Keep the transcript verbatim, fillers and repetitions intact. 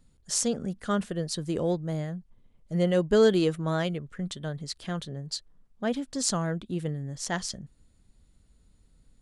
The saintly confidence of the old man, and the nobility of mind imprinted on his countenance, might have disarmed even an assassin.